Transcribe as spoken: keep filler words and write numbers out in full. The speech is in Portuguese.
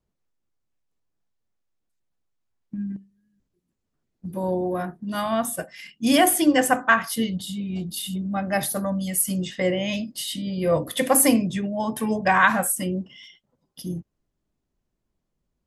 Boa, nossa. E assim, dessa parte de, de uma gastronomia assim diferente, ou, tipo assim, de um outro lugar assim, que